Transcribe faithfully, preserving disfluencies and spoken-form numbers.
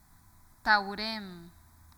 Taurem.